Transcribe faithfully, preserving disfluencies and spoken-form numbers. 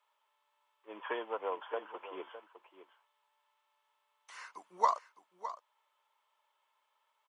in favour of self-care. Well, well.